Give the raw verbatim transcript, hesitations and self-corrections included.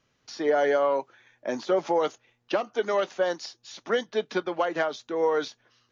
C I O, and so forth, jumped the north fence, sprinted to the White House doors,